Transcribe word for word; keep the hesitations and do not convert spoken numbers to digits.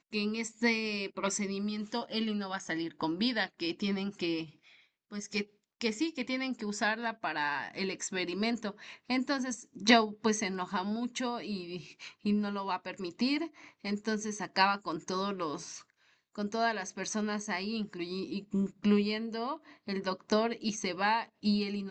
que en este procedimiento Ellie no va a salir con vida, que tienen que, pues que, que sí, que tienen que usarla para el experimento. Entonces Joe pues se enoja mucho y, y no lo va a permitir, entonces acaba con todos los, con todas las personas ahí, incluy- incluyendo el doctor, y se va y Ellie